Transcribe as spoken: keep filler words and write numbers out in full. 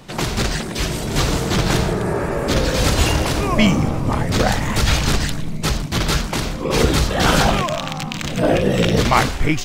Feel my wrath. My patience.